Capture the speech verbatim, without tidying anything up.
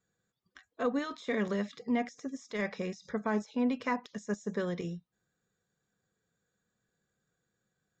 A wheelchair lift next to the staircase provides handicapped accessibility.